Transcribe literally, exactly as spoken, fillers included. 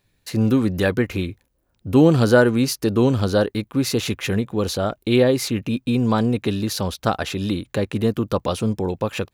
सिंधू विद्यापीठ ही दोन हजार वीस ते दोन हजार एकवीस ह्या शिक्षणीक वर्सा ए आय सी टी ई न मान्य केल्ली संस्था आशिल्ली काय कितें तें तूं तपासून पळोवपाक शकता?